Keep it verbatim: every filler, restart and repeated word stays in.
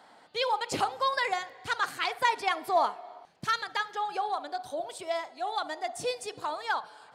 比我们成功的人，他们还在这样做。他们当中有我们的同学，有我们的亲戚朋友，